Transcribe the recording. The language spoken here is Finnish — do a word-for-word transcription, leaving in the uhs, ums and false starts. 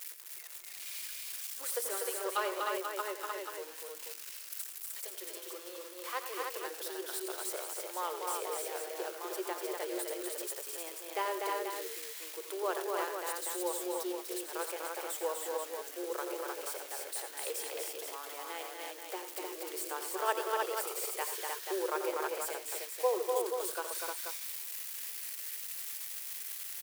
Musta se on niinku aivan, aivan, aivan, aivan, jotenkin niin häkellyttävän kiinnostava se, se malli siellä. Ja, ja mä oon sitä mieltä just, että meidän täytyy niinku tuoda tämmöistä Suomeenkin, jos me rakennetaan Suomeen puurakentamisen tämmöisenä esimerkkimaana ja näin, näin täytyy uudistaa niinku radikaalisti sitä puurakentamisen koulutusta, koska